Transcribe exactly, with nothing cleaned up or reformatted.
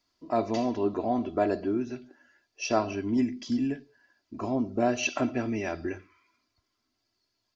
À vendre grande baladeuse, charge mille kil., grande bâche imperméable.